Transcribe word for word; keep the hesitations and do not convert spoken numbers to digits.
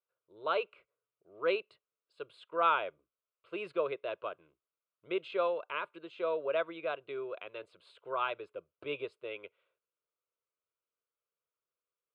Like, rate, subscribe. Please go hit that button. Mid-show, after the show, whatever you got to do, and then subscribe is the biggest thing.